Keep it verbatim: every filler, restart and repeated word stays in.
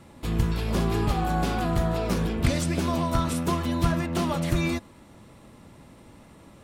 Kež bych mohl aspoň levitovat chvíli.